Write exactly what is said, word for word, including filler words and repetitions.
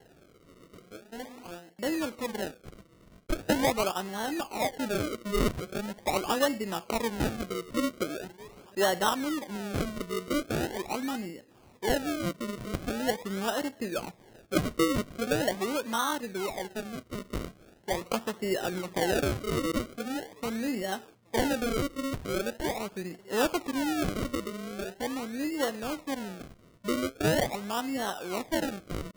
دايما قدرة الموضوع عنان عقل المقطع الأول بمقر المذهب الفرنسي ودعم من المذهب الألماني وهذه مسؤولية وإرثية خلاله معارض الفن والقصص المصورة الفنية والمسرحية وتكريم الفنانين والناصرين بمثل ألمانيا وفرنسا